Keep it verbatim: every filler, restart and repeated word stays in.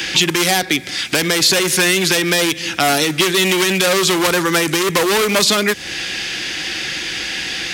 you to be happy. They may say things, they may uh, give innuendos or whatever it may be, but what we must understand